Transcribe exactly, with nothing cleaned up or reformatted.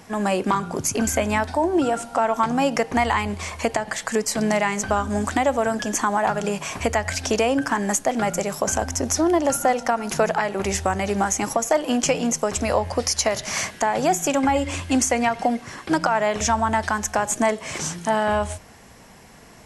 Ունեի մանկուց իմ սենյակում եւ կարողանում էի գտնել այն հետաքրքրությունները, այն զբաղմունքները, որոնք ինձ համար ավելի հետաքրքիր էին, քան նստել մեծերի խոսակցությունը լսել կամ ինչ-որ այլ ուրիշ բաների մասին խոսել, ինչը ինձ ոչ մի օգուտ չէր տա։ Ես սիրում էի իմ սենյակում նկարել, ժամանակ անցկացնել,